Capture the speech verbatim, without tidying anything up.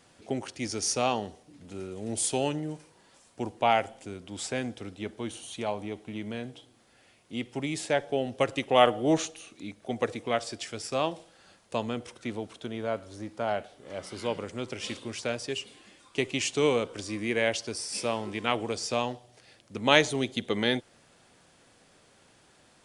concretização de um sonho por parte do Centro de Apoio Social e Acolhimento, e por isso é com particular gosto e com particular satisfação, também porque tive a oportunidade de visitar essas obras noutras circunstâncias, que aqui estou a presidir esta sessão de inauguração de mais um equipamento